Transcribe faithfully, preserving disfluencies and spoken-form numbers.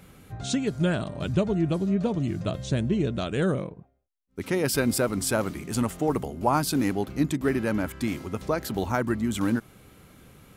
See it now at w w w dot sandia dot aero. The K S N seven seventy is an affordable, W A S-enabled integrated M F D with a flexible hybrid user interface.